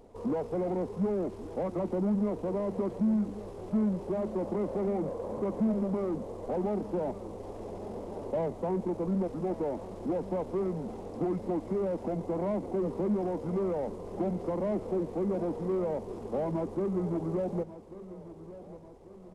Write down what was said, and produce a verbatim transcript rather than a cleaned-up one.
La celebració a Catalunya serà d'aquí cinc, quatre, tres segons, d'aquí un moment. El Barça està entretenint la pilota, ho està fent Goicoechea com Carrasco ho feia Basilea, com Carrasco ho feia Basilea en aquella inoblidable